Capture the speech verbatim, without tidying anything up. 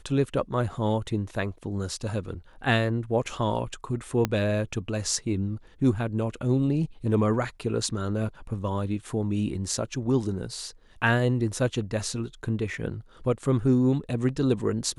to lift up my heart in thankfulness to heaven, and what heart could forbear to bless him who had not only in a miraculous manner provided for me in such a wilderness, and in such a desolate condition, but from whom every deliverance